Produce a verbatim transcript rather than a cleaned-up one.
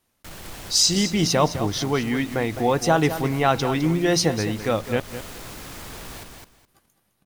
西毕小普是位于美国加利福尼亚州因约县的一个人。